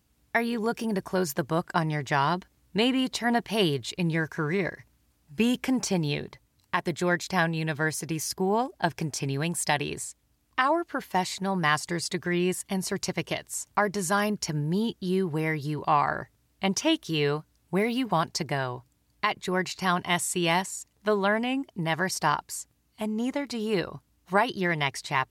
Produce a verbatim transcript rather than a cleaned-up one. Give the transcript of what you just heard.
Are you looking to close the book on your job? Maybe turn a page in your career? Be continued at the Georgetown University School of Continuing Studies. Our professional master's degrees and certificates are designed to meet you where you are and take you where you want to go. At Georgetown S C S, the learning never stops, and neither do you. Write your next chapter